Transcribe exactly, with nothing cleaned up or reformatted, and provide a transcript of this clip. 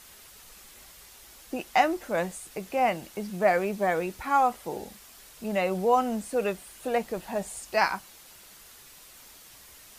The Empress, again, is very, very powerful. You know, one sort of flick of her staff